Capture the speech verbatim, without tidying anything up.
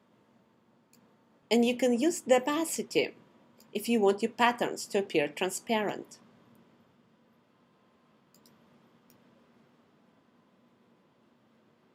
And you can use the opacity if you want your patterns to appear transparent.